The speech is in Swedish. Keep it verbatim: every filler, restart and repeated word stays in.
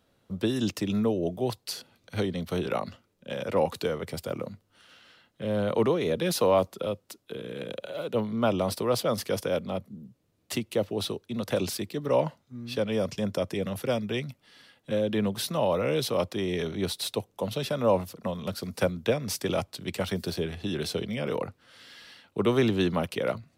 bil till något höjning på hyran eh, rakt över Castellum. Eh, och då är det så att, att eh, de mellanstora svenska städerna tickar på så inåt helsike bra. Mm. Känner egentligen inte att det är någon förändring. Eh, det är nog snarare så att det är just Stockholm som känner av någon liksom tendens till att vi kanske inte ser hyreshöjningar i år. Och då vill vi markera